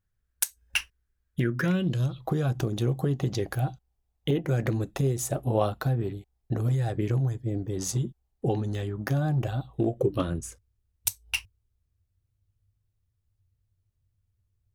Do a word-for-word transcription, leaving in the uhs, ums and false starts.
Uganda ku yatungire okwetegyeka, Edward Muteesa owa kabiri niwe yabaire omwebembezi omunya-Uganda w'okubanza.